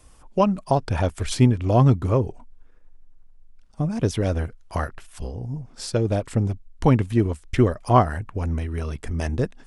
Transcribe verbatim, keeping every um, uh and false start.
One ought to have foreseen it long ago. Well, that is rather artful, so that from the point of view of pure art one may really commend it.